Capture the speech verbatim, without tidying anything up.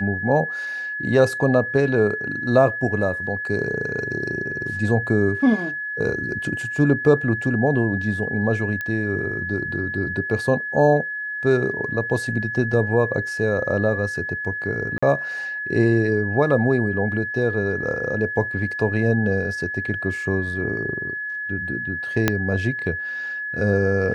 mouvement. Il y a ce qu'on appelle euh, l'art pour l'art. Donc, euh, disons que Hmm. euh, tout, tout- tout le peuple ou tout le monde, ou disons une majorité euh, de, de- de- de personnes ont peu- la possibilité d'avoir accès à, à l'art à cette époque-là. Et euh, voilà, oui, oui, l'Angleterre, euh, la- à l'époque victorienne, euh, c'était quelque chose euh, de, de- de très magique. Euh,